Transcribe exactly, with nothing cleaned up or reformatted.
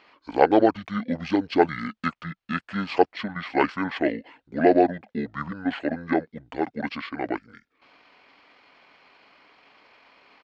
রাঙামাটিতে অভিযান চালিয়ে একটি একে সাতচল্লিশ রাইফেল সহ গোলাবারুদ ও বিভিন্ন সরঞ্জাম উদ্ধার করেছে সেনাবাহিনী।